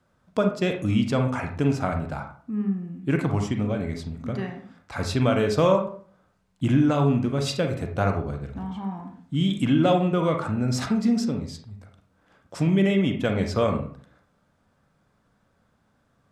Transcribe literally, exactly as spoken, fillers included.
첫 번째 의정 갈등 사안이다. 음. 이렇게 볼 수 있는 거 아니겠습니까? 네. 다시 말해서 일 라운드가 시작이 됐다라고 봐야 되는 거죠. 아하. 이 일 라운드가 갖는 상징성이 있습니다. 국민의힘 입장에선